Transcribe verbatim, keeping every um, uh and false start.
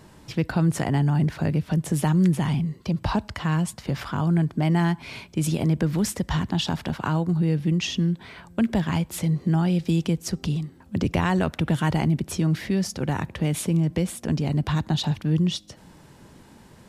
Willkommen zu einer neuen Folge von Zusammensein, dem Podcast für Frauen und Männer, die sich eine bewusste Partnerschaft auf Augenhöhe wünschen und bereit sind, neue Wege zu gehen. Und egal, ob du gerade eine Beziehung führst oder aktuell Single bist und dir eine Partnerschaft wünschst,